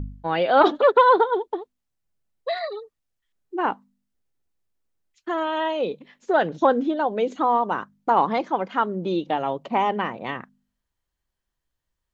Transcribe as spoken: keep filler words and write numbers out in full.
น้อยเออแบบใช่ส่วนคนที่เราไม่ชอบอ่ะต่อให้เขาทำดีกับเราแค่ไหนอ่ะ